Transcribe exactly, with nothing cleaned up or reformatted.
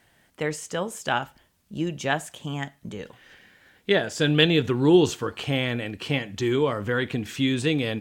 There's still stuff you just can't do. Yes, and many of the rules for can and can't do are very confusing, and